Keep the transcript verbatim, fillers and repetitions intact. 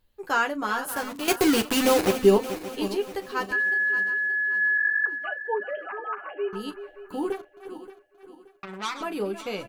કાળમાં સંકેત લિપિનો ઉપયોગ ઇજિપ્ત ખાતે મળ્યો છે.